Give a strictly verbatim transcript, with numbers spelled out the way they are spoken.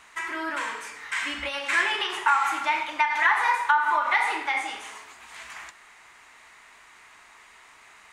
Through roots, we break to release oxygen in the process of photosynthesis.